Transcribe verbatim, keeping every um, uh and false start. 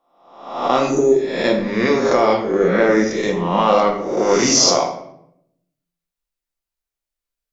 Andu and Milka were married in Malagorisa.